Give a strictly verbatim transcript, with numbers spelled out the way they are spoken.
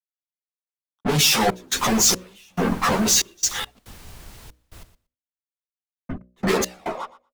We showed consolation promises to be at help.